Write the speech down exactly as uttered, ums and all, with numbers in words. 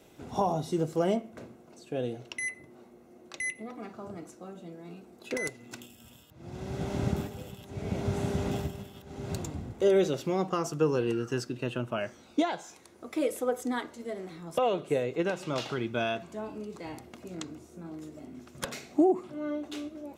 Oh, see the flame? Let's try it again. You're not going to cause an explosion, right? Sure. There is a small possibility that this could catch on fire. Yes! Okay, so let's not do that in the house. Okay, it does smell pretty bad. Don't need that fume smelling the bin. Whew.